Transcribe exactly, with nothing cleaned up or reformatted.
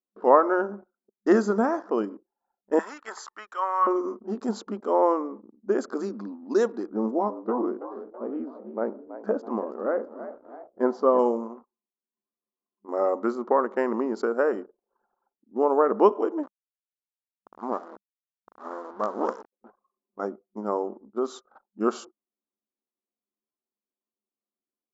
partner is an athlete, and he can speak on he can speak on this because he lived it and walked through it. Like he's like testimony, right? And so my business partner came to me and said, "Hey, you want to write a book with me?" I'm like, uh, about what? Like, you know, just your